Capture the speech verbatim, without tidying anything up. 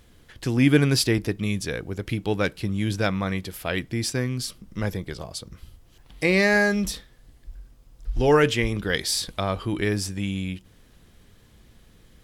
To leave it in the state that needs it with the people that can use that money to fight these things, I think is awesome. And Laura Jane Grace, uh, who is the